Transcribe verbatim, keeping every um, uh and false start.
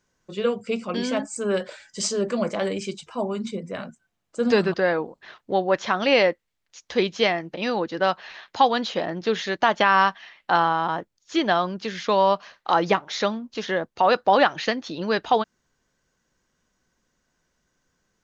我觉得我可以考虑下嗯。次就是跟我家人一起去泡温泉这样子，真的很好。对对对，我我强烈推荐，因为我觉得泡温泉就是大家呃既能就是说呃养生，就是保保养身体，因为泡温